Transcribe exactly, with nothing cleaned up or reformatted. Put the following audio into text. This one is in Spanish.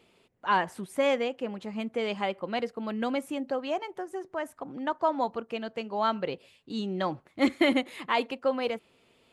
ah, sucede que mucha gente deja de comer. Es como no me siento bien, entonces pues com- no como porque no tengo hambre. Y no, hay que comer.